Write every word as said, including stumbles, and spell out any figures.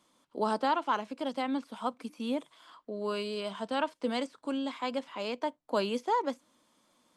وهتعرف على فكرة تعمل صحاب كتير، وهتعرف تمارس كل حاجة في حياتك كويسة، بس